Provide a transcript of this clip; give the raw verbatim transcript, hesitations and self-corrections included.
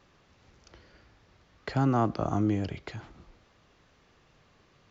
канада америка